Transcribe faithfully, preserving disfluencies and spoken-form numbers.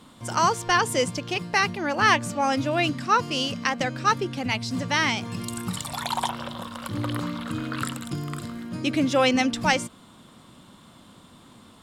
all spouses to kick back and relax while enjoying coffee at their Coffee Connections event. You can join them twice